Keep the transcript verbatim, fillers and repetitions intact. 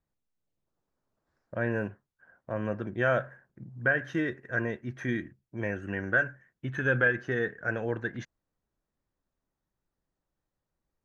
Aynen. Anladım. Ya belki hani İTÜ mezunuyum ben. İTÜ'de belki hani orada